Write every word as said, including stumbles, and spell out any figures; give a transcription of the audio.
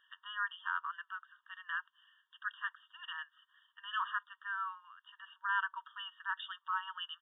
that they already have on the books is good enough to protect students, and they don't have to go to this radical place of actually violating